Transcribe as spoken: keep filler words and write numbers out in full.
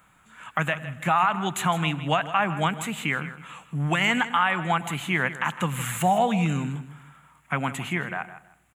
are that God will tell me what I want to hear, when I want to hear it, at the volume I want to hear it at.